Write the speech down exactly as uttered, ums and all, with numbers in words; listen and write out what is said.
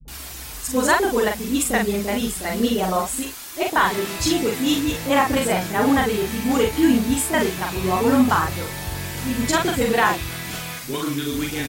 Sposato con l'attivista ambientalista Emilia Bossi, è padre di cinque figli e rappresenta una delle figure più in vista del capoluogo lombardo. Il diciotto febbraio.